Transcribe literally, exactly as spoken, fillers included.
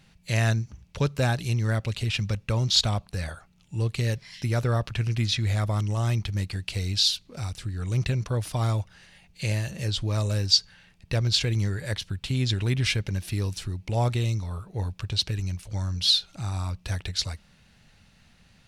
and put that in your application, but don't stop there. Look at the other opportunities you have online to make your case uh, through your LinkedIn profile, and as well as demonstrating your expertise or leadership in a field through blogging or, or participating in forums, uh, tactics like